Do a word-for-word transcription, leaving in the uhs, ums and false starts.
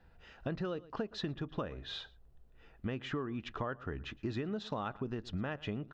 until it clicks into place. Make sure each cartridge is in the slot with its matching